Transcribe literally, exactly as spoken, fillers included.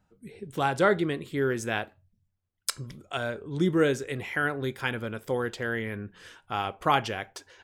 Vlad's argument here is that uh, Libra is inherently kind of an authoritarian uh, project,